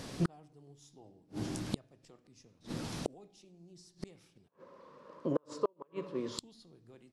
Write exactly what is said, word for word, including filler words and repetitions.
Каждому слову, я подчеркиваю еще раз, очень неспешно. На сто молитвы Иисусовой говорит